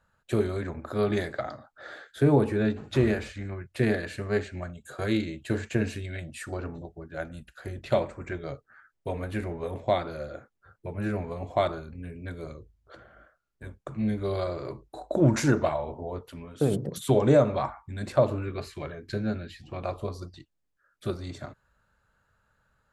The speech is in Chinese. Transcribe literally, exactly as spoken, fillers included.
就有一种割裂感了。所以我觉得这也是因为，这也是为什么你可以，就是正是因为你去过这么多国家，你可以跳出这个我们这种文化的，我们这种文化的那那个那那个固执吧，我我怎么对的。锁链吧，你能跳出这个锁链，真正的去做到做自己，做自己想。